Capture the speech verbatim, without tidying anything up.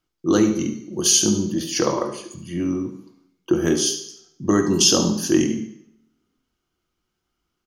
Leidy was soon discharged due to his burdensome fee.